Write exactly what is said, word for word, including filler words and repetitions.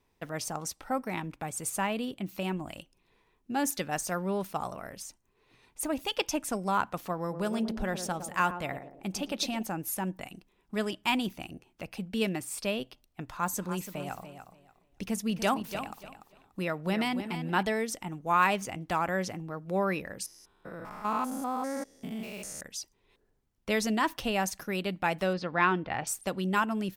of ourselves programmed by society and family. Most of us are rule followers. So I think it takes a lot before we're willing to put ourselves out there and take a chance on something, really anything, that could be a mistake and possibly fail. Because we don't fail. We are women and mothers and wives and daughters, and we're warriors. There's enough chaos created by those around us that we not only